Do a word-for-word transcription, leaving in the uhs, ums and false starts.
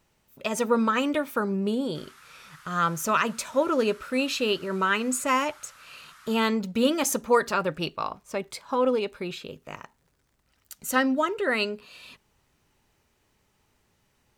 as a reminder for me. Um, so I totally appreciate your mindset and being a support to other people. So I totally appreciate that. So I'm wondering,